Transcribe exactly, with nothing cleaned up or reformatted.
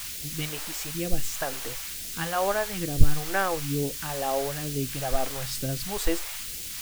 beneficiaría bastante a la hora de grabar un audio, a la hora de grabar nuestras voces.